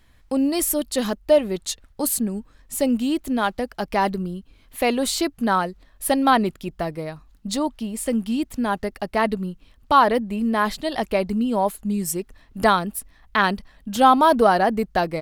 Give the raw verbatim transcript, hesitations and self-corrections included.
ਉੱਨੀ ਸੌ ਚਹੌਤਰ ਵਿੱਚ ਉਸ ਨੂੰ ਸੰਗੀਤ ਨਾਟਕ ਅਕਾਦਮੀ ਫੈਲੋਸ਼ਿਪ ਨਾਲ ਸਨਮਾਨਿਤ ਕੀਤਾ ਗਿਆ, ਜੋ ਕਿ ਸੰਗੀਤ ਨਾਟਕ ਅਕਾਦਮੀ, ਭਾਰਤ ਦੀ national academy of music, dance and drama ਦੁਆਰਾ ਦਿੱਤਾ ਗਿਆ।